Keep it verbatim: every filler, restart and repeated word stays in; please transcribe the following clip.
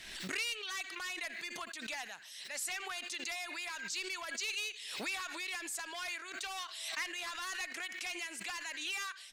Bring like-minded people together. The same way today we have Jimmy Wajigi, we have William Samoei Ruto, and we have other great Kenyans gathered here.